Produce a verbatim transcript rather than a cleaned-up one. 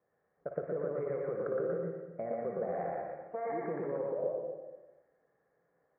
a facilitator for good and for bad. You can grow